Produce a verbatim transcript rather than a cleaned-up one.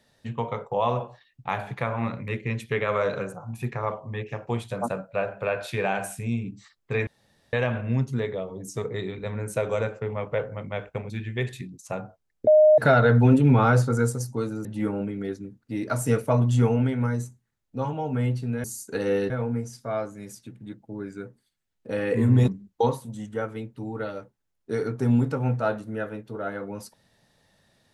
de Coca-Cola. Aí ficavam, meio que a gente pegava as armas e ficava meio que apostando, sabe, para para atirar assim. Era muito legal. Isso, eu lembro disso agora, foi uma, uma, uma época muito divertida, sabe? Cara, é bom demais fazer essas coisas de homem mesmo. E, assim, eu falo de homem, mas normalmente, né, é, homens fazem esse tipo de coisa. É, eu mesmo Uhum. gosto de, de aventura. Eu, eu tenho muita vontade de me aventurar em algumas coisas.